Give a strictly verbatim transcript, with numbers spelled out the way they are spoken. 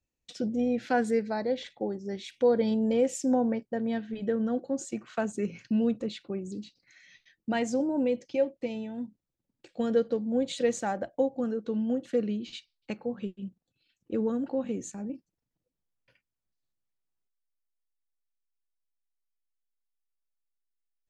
gosto de fazer várias coisas, porém, nesse momento da minha vida, eu não consigo fazer muitas coisas. Mas um momento que eu tenho, quando eu estou muito estressada ou quando eu estou muito feliz, é correr. Eu amo correr, sabe?